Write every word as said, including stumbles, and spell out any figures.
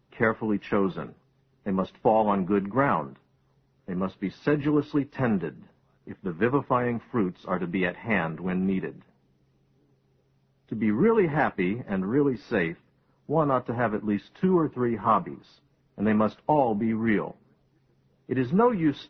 carefully chosen. They must fall on good ground. They must be sedulously tended if the vivifying fruits are to be at hand when needed. To be really happy and really safe, one ought to have at least two or three hobbies, and they must all be real. It is no use